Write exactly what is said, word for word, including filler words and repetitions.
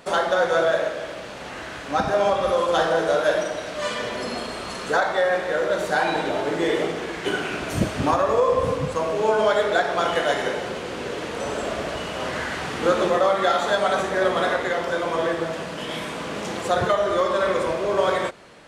ಸಾಯ್ತಾ ಇದ್ದಾರೆ, ಮಧ್ಯಮ ವರ್ಗದವರು ಸಾಯ್ತಾ ಇದ್ದಾರೆ. ಯಾಕೆ ಅಂತ ಹೇಳಿದ್ರೆ ಸ್ಯಾಂಡ್ ಇಲ್ಲ, ಬೆಂಕಿ ಇಲ್ಲ. ಮರಳು ಸಂಪೂರ್ಣವಾಗಿ ಬ್ಲ್ಯಾಕ್ ಮಾರ್ಕೆಟ್ ಆಗಿದೆ. ಇವತ್ತು ಬಡವರಿಗೆ ಆಶ್ರಯ ಮನೆ ಸಿಕ್ಕಿದ್ರೆ ಮನೆ ಕಟ್ಟಿಗೆ ಆಗ್ತಾ ಇಲ್ಲ ಮರಳಿಂದ. ಸರ್ಕಾರದ ಯೋಜನೆಗಳು ಸಂಪೂರ್ಣವಾಗಿ